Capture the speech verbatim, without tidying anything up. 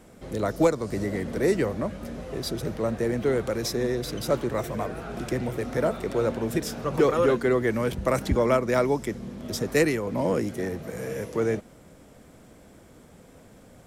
del acuerdo que llegue entre ellos, ¿no? Ese es el planteamiento que me parece sensato y razonable y que hemos de esperar que pueda producirse. Yo, yo creo que no es práctico hablar de algo que es etéreo, ¿no? Y que eh, puede